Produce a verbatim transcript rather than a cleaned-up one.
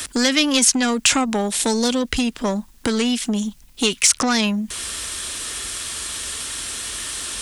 "Living is no trouble for little people, believe me," he exclaimed.